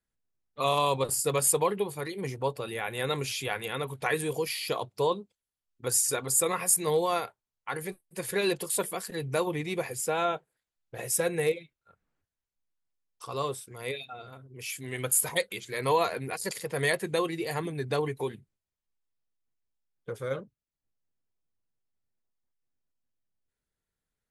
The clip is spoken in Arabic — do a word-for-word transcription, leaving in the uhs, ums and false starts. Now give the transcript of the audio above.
اه بس بس برضه فريق مش بطل يعني، انا مش يعني انا كنت عايزه يخش ابطال. بس بس انا حاسس ان هو، عارف انت الفرق اللي بتخسر في اخر الدوري دي بحسها، بحسها ان هي خلاص، ما هي مش ما تستحقش، لان هو من اخر ختاميات الدوري دي اهم من الدوري كله. انت فاهم؟